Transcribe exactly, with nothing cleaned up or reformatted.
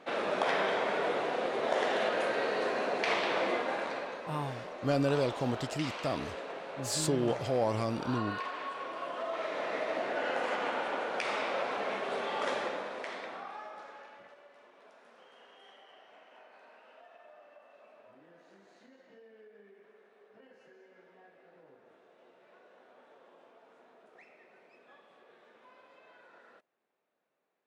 Oh. Men när det väl kommer till kritan mm. så har han nog